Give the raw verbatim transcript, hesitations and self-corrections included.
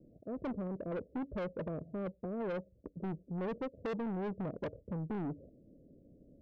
I sometimes edit feed posts about how biased these major cable news networks can be.